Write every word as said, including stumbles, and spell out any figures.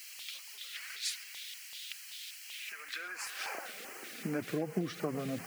Evanđelist ne propušta da